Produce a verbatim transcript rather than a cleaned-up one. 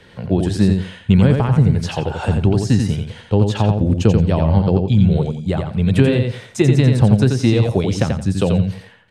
过，就是你们会发现你们吵的很多事情都超不重要，然后都一模一样，你们就会渐渐从这些回想之中